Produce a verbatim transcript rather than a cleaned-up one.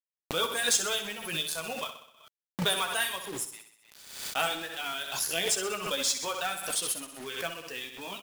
והיו כאלה שלא האמינו ונלחמו בה, ב-מאתיים אחוז. האחראים שהיו לנו בישיבות אז, תחשוב שאנחנו הקמנו את הארגון,